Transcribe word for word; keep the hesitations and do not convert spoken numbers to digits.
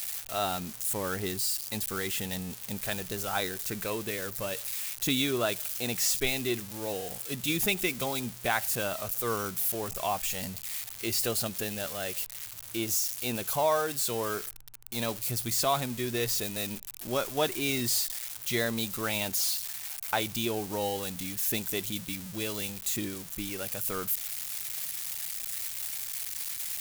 um, for his inspiration and, and kind of desire to go there. But to you, like an expanded role, do you think that going back to a third, fourth option is still something that like is in the cards, or, you know, because we saw him do this, and then what what is Jerami Grant's ideal role, and do you think that he'd be willing to be like a third?